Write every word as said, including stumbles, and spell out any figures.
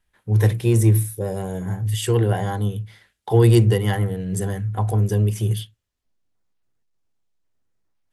وتركيزي في في الشغل بقى يعني قوي جدا، يعني من زمان، اقوى من زمان بكتير.